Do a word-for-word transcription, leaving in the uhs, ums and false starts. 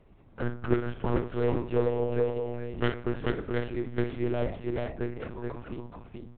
and Christmas joy, breakfast, breakfast, breakfast, you like, you like, you like, coffee, coffee.